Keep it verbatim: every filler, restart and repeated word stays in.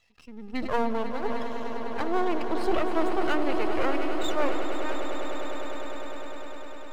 Bir dil olmalı ama hani usul esasından önce geliyor. Örneğin şöyle.